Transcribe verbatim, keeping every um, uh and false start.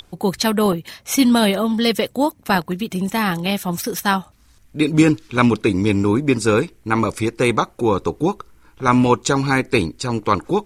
Một cuộc trao đổi, xin mời ông Lê Vệ Quốc và quý vị thính giả nghe phóng sự sau. Điện Biên là một tỉnh miền núi biên giới nằm ở phía tây bắc của Tổ quốc, là một trong hai tỉnh trong toàn quốc